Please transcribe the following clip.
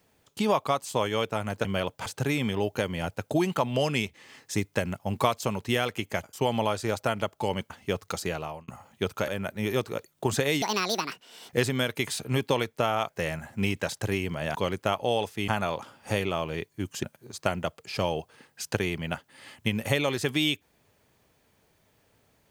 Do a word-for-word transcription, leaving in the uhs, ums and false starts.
kiva katsoa joitain näitä meillä striimilukemia, että kuinka moni sitten on katsonut jälkikäteen suomalaisia stand-up-koomikkoja, jotka siellä on, jotka enää, jotka, kun se ei ole enää livenä. Esimerkiksi nyt oli tämä, teen niitä striimejä, kun oli tämä All Female, heillä oli yksi stand-up show striiminä, niin heillä oli se viikko.